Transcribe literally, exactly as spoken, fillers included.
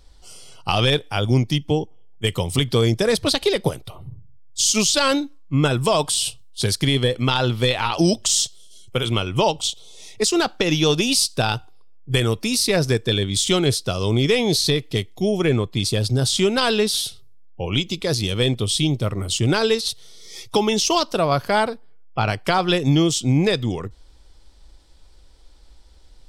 haber algún tipo de conflicto de interés. Pues aquí le cuento. Susan Malvox, se escribe Malveaux, pero es Malvox, es una periodista de noticias de televisión estadounidense que cubre noticias nacionales, políticas y eventos internacionales. Comenzó a trabajar para Cable News Network.